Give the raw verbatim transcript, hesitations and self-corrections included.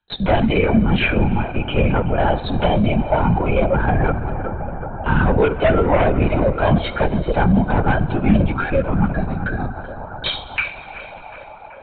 Sudani y'omwashoma ikiragura Sudani empango y'abahala aho byaba wabiriho kandi kikaziramo abantu bingi kuhera amagara gabo.